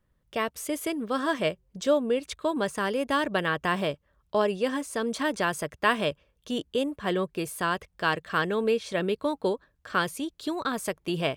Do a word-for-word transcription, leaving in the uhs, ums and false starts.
Capsaicin वह है जो मिर्च को मसालेदार बनाता है और यह समझा जा सकता है कि इन फलों के साथ कारखानों में श्रमिकों को खाँसी क्यों आ सकती है।